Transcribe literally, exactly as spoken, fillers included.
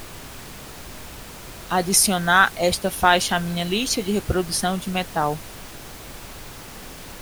Adicionar esta faixa à minha lista de reprodução de metal.